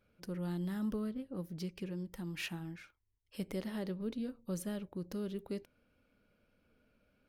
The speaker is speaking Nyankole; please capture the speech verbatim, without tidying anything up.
rwa Namboole ovuge kiromita mushanju. Heetere ahari buryo oze aha ruguuto orurikwetwa